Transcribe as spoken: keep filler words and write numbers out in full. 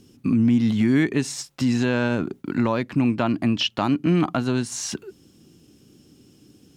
Milieu ist diese Leugnung dann entstanden? Also es